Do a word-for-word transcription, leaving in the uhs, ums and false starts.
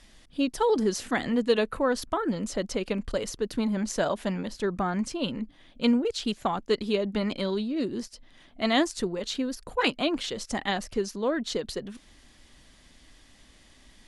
He told his friend that a correspondence had taken place between himself and Mister Bonteen, in which he thought that he had been ill-used, and as to which he was quite anxious to ask his lordship's advice.